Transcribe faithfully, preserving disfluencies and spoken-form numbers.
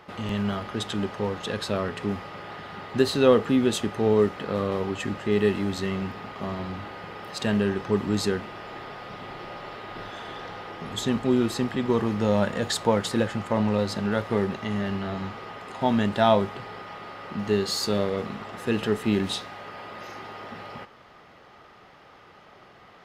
in uh, Crystal Reports X R two. This is our previous report uh, which we created using um, standard report wizard. Sim we will simply go to the export selection formulas and record and um, comment out this uh, filter fields.